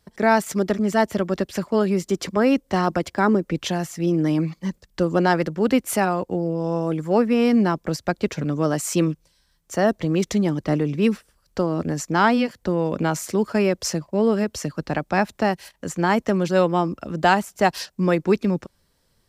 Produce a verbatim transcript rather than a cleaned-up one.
якраз модернізація роботи психологів з дітьми та батьками під час війни. Тобто вона відбудеться у Львові на проспекті Чорновола, сім. Це приміщення готелю Львів. Хто не знає, хто нас слухає, психологи, психотерапевти, знайте, можливо, вам вдасться в майбутньому